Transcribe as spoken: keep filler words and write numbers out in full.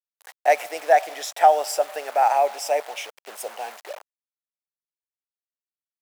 I think that can just tell us something about how discipleship can sometimes go.